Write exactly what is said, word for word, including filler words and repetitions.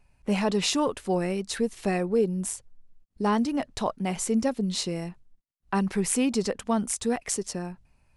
They had a short voyage with fair winds, landing at Totnes in Devonshire, and proceeded at once to Exeter.